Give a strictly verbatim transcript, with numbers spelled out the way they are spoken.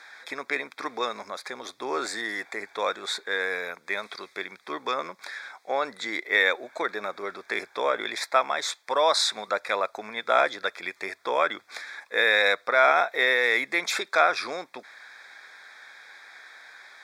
Aqui no perímetro urbano nós temos doze territórios é, dentro do perímetro urbano, onde é, o coordenador do território ele está mais próximo daquela comunidade, daquele território, é, para é, identificar junto